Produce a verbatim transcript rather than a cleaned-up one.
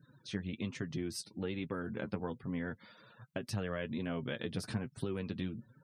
This year he introduced Lady Bird at the world premiere at Telluride. You know, it just kind of flew in to do